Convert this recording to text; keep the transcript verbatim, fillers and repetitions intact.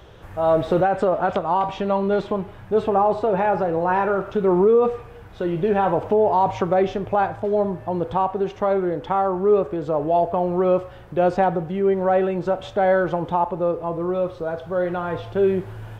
Um, so that's a that's an option on this one. This one also has a ladder to the roof, so you do have a full observation platform on the top of this trailer. The entire roof is a walk-on roof. It does have the viewing railings upstairs on top of the of the roof, so that's very nice too.